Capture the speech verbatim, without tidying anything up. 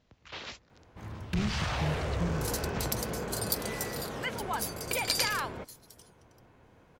Little one, get down!